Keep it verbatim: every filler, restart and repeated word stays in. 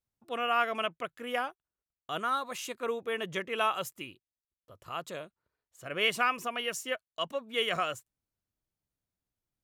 पुनरागमनप्रक्रिया अनावश्यकरूपेण जटिला अस्ति, तथा च सर्वेषां समयस्य अपव्ययः अस्ति।